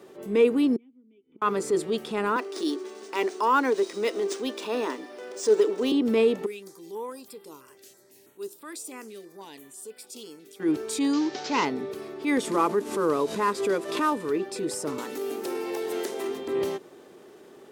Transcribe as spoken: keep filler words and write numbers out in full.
May we never make promises we cannot keep and honor the commitments we can, so that we may bring glory to God. With First Samuel one, sixteen through two ten, here's Robert Furrow, pastor of Calvary, Tucson.